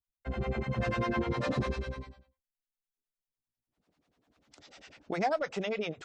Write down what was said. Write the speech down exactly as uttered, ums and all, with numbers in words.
We have a Canadian